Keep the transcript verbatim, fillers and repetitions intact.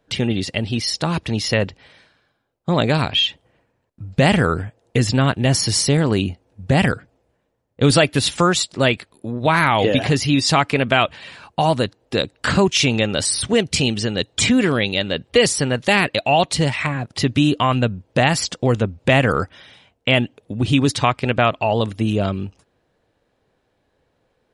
opportunities. And he stopped and he said, oh my gosh, better is not necessarily better. It was like this first, like, wow, yeah. because he was talking about all the, the coaching and the swim teams and the tutoring and the this and the that, all to have to be on the best or the better. And he was talking about all of the, um,